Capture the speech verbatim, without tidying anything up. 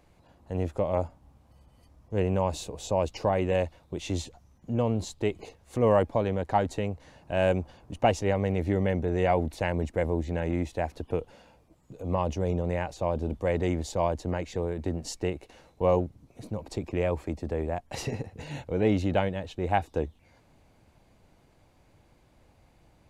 and you've got a really nice sort of size tray there, which is non-stick fluoropolymer coating, um, which basically, I mean, if you remember the old sandwich brevels, you know, you used to have to put margarine on the outside of the bread either side to make sure it didn't stick. Well, it's not particularly healthy to do that. With these, you don't actually have to.